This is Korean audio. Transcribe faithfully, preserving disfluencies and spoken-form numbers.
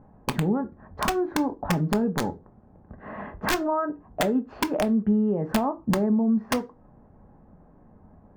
좋은 천수 관절복. 창원 에이치 앤 비에서 내 몸속